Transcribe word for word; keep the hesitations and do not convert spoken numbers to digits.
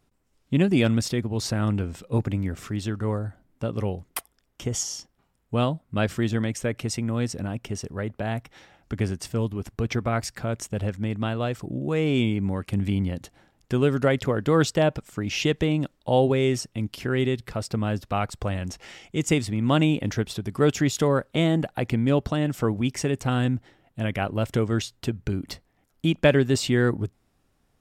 You know the unmistakable sound of opening your freezer door? That little kiss? Well, my freezer makes that kissing noise, and I kiss it right back because it's filled with ButcherBox cuts that have made my life way more convenient. Delivered right to our doorstep, free shipping, always, and curated customized box plans. It saves me money and trips to the grocery store, and I can meal plan for weeks at a time, and I got leftovers to boot. Eat better this year with